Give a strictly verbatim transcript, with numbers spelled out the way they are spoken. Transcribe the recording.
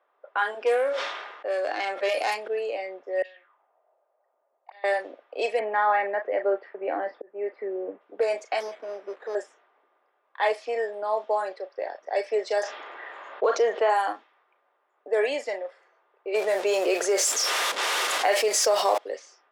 anger. Uh, I am very angry, and uh, um, even now I'm not able, to be honest with you, to paint anything because I feel no point of that. I feel just what is the the reason of even being exists. I feel so hopeless.